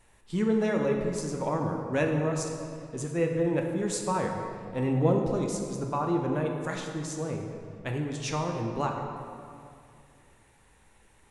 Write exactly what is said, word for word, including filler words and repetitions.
Here and there lay pieces of armor, red and rusty, as if they had been in a fierce fire, and in one place was the body of a knight freshly slain, and he was charred and black.